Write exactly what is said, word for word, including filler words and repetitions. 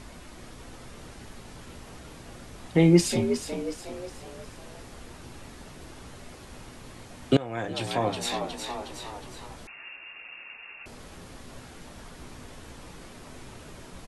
Que isso? Não é, de fato.